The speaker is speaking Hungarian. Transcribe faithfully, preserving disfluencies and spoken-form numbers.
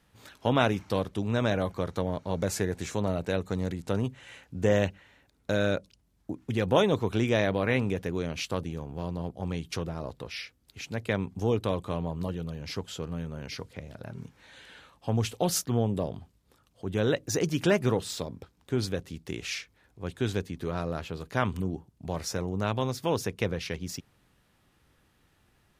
Ha már itt tartunk, nem erre akartam a beszélgetés vonalát elkanyarítani, de uh, ugye a Bajnokok Ligájában rengeteg olyan stadion van, amely csodálatos. És nekem volt alkalmam nagyon-nagyon sokszor, nagyon-nagyon sok helyen lenni. Ha most azt mondom, hogy az egyik legrosszabb közvetítés, vagy közvetítő állás az a Camp Nou Barcelonában, azt valószínűleg kevesen hiszik.